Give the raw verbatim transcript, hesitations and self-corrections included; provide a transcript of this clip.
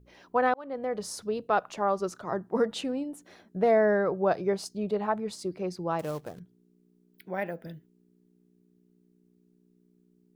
When I went in there to sweep up Charles's cardboard chewings, there what your you did have your suitcase wide open. Wide open.